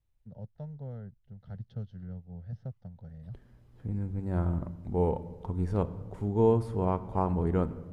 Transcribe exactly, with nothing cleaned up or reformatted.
어떤 걸 좀 가르쳐 주려고 했었던 거예요? 저희는 그냥 뭐 거기서 국어, 수학, 과학 뭐 이런